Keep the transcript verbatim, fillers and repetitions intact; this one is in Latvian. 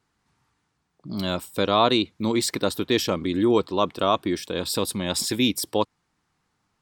Ferrari, nu, izskatās, tur tiešām bija ļoti labi trāpījuši tajā saucamajā sweet spot.